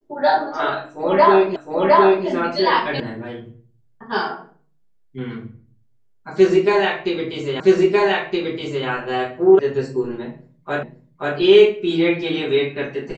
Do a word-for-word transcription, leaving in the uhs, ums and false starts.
पूरा मतलब हाँ, फोन पूरा के फोन पूरा के एक हिसाब फिजिकल से एक्टिव। है भाई। हाँ। हम्म। फिजिकल एक्टिविटी से फिजिकल एक्टिविटी से याद है, पूरे थे स्कूल में। और और एक पीरियड के लिए वेट करते थे